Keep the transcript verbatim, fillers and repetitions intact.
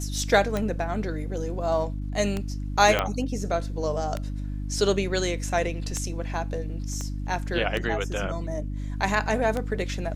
straddling the boundary really well. And I, yeah. I think he's about to blow up. So it'll be really exciting to see what happens after yeah, he I agree has with his that. moment. I, ha- I have a prediction that